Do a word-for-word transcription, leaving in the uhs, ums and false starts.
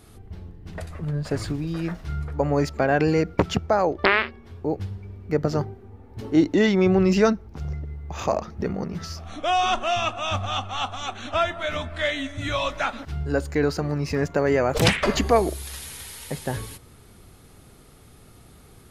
Vamos a subir. Vamos a dispararle. ¡Puchipau! Oh, ¿qué pasó? ¡Ey, ey, mi munición! ¡Oh, demonios! ¡Ay, pero qué idiota! La asquerosa munición estaba ahí abajo. ¡Puchipau! Ahí está.